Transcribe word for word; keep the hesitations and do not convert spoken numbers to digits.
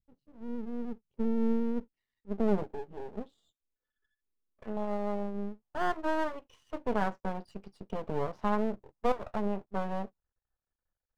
Böyle görüyoruz. Ben ikisi biraz böyle çekici geliyor. Sen de hani böyle